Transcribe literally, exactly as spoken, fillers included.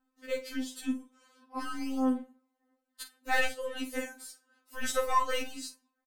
Pictures to my own. That is OnlyFans. First of all, ladies,